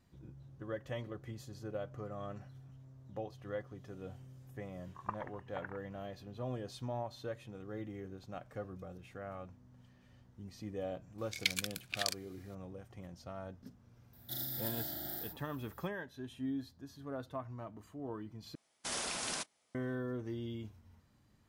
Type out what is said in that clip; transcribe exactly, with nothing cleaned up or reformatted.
the rectangular pieces that I put on bolts directly to the fan, and that worked out very nice. And there's only a small section of the radiator that's not covered by the shroud. You can see that, less than an inch probably over here on the left hand side. And it's, in terms of clearance issues, this is what I was talking about before. You can see where the